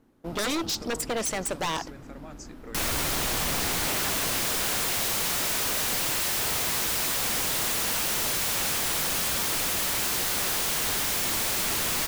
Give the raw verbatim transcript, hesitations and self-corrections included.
engaged? Let's get a sense of that.